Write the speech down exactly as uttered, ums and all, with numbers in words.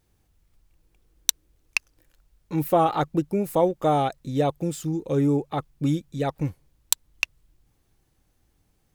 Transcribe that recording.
Nfa akpikun fawuka yakun su oyo akpi yakun.